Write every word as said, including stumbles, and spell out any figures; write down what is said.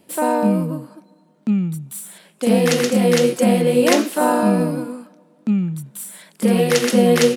info. Mm. Daily, daily, daily info. Mm. Daily, daily.